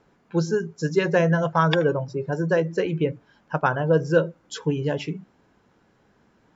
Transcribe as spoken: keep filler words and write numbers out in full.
不是直接在那个发热的东西，它是在这一边，它把那个热吹下去。